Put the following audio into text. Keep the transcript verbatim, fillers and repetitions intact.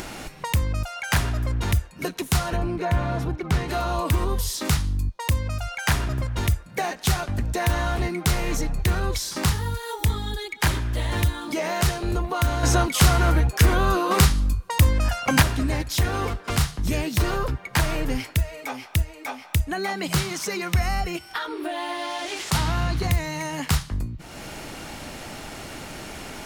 Looking for them girls with the big old hoops that drop it down in Daisy Dukes. I wanna get down. Yeah, them the ones I'm tryna recruit. I'm looking at you, yeah you, baby. Now let me hear you say you're ready. I'm ready. Oh yeah.